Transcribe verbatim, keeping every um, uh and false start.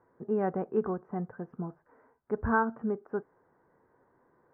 eher der Egozentrismus, gepaart mit so